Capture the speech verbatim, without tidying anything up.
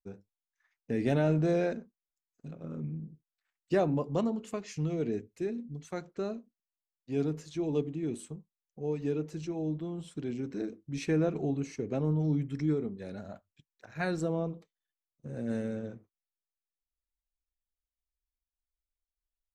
Ya genelde em, ya ma- bana mutfak şunu öğretti. Mutfakta yaratıcı olabiliyorsun. O yaratıcı olduğun sürece de bir şeyler oluşuyor. Ben onu uyduruyorum yani. Ha- Her zaman e,